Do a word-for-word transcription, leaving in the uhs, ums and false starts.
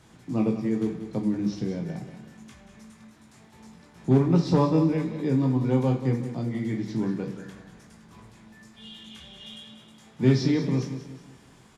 നടത്തിയതും കമ്മ്യൂണിസ്റ്റുകാരാണ്. പൂർണ്ണ സ്വാതന്ത്ര്യം എന്ന മുദ്രാവാക്യം അംഗീകരിച്ചുകൊണ്ട് ദേശീയ